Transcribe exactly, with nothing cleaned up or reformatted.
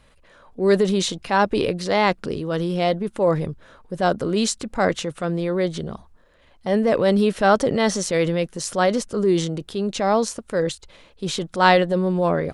were that he should copy exactly what he had before him without the least departure from the original, and that when he felt it necessary to make the slightest allusion to King Charles the First, he should fly to the memorial.